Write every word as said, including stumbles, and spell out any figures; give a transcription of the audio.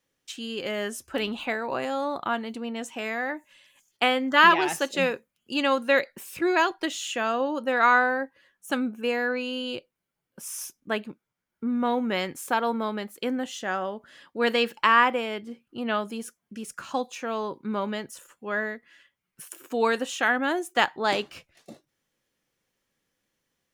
she is putting hair oil on Edwina's hair. And that yes. was such a, you know, there throughout the show, there are some very like moments, subtle moments in the show where they've added, you know, these these cultural moments for for the Sharmas that like